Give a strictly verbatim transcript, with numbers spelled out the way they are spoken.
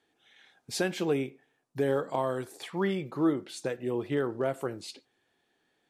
Essentially, there are three groups that you'll hear referenced.